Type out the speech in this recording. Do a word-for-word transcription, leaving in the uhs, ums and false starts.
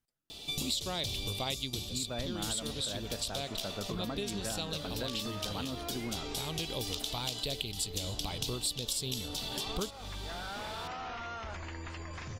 We strive to provide you with the superior service you would expect from a business selling a luxury brand. Founded over five decades ago by Bert Smith Senior Bert